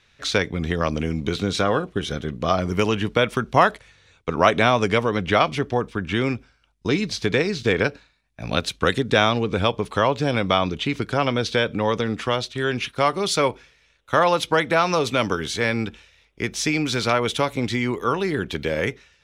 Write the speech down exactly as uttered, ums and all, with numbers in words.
Segment here on the Noon Business Hour, presented by the Village of Bedford Park. But right now, the government jobs report for June leads today's data. And let's break it down with the help of Carl Tannenbaum, the chief economist at Northern Trust here in Chicago. So, Carl, let's break down those numbers. And it seems, as I was talking to you earlier today,